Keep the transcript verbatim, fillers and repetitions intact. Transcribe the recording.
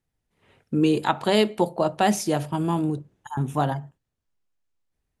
Mais après, pourquoi pas s'il y a vraiment un mot- un- voilà.